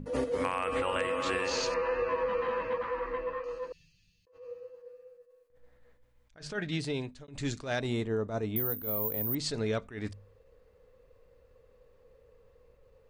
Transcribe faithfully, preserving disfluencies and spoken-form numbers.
I started using Tone two's Gladiator about a year ago and recently upgraded